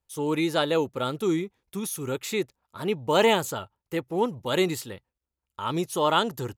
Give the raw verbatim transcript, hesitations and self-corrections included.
चोरी जाल्या उपरांतूय तूं सुरक्षीत आनी बरें आसा तें पळोवन बरें दिसलें. आमी चोरांक धरतले.